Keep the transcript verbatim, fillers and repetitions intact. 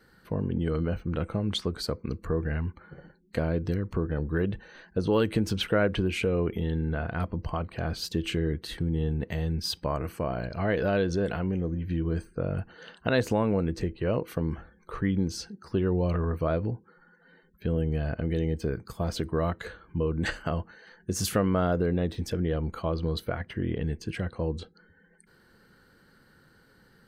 forming U M F M dot com. Just look us up in the program guide there, program grid. As well, you can subscribe to the show in uh, Apple Podcasts, Stitcher, TuneIn, and Spotify. All right, that is it. I'm going to leave you with uh, a nice long one to take you out from Creedence Clearwater Revival. Feeling uh, I'm getting into classic rock mode now. This is from uh, their nineteen seventy album Cosmos Factory, and it's a track called